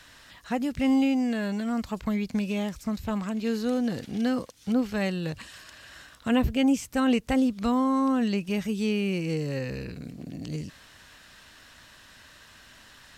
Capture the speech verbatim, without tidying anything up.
Radio Pleine Lune, quatre-vingt-treize virgule huit mégahertz, Centre Ferme Radio Zone, nos nouvelles. En Afghanistan, les talibans, les guerriers, euh, les